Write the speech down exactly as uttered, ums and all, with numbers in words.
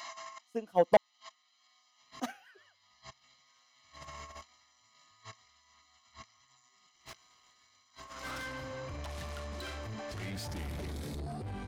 ซึ่งเขาตก